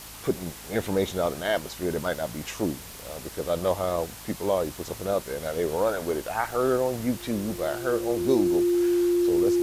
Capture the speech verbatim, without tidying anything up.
putting information out in the atmosphere that might not be true. Uh, because I know how people are. You put something out there, now they were running with it. I heard it on YouTube, I heard it on Google. So let's